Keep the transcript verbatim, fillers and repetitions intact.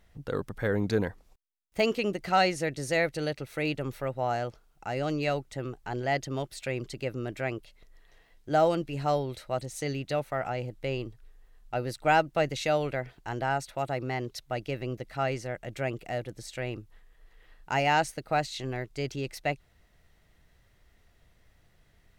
They were preparing dinner. Thinking the Kaiser deserved a little freedom for a while, I unyoked him and led him upstream to give him a drink. Lo and behold, what a silly duffer I had been. I was grabbed by the shoulder and asked what I meant by giving the Kaiser a drink out of the stream. I asked the questioner, did he expect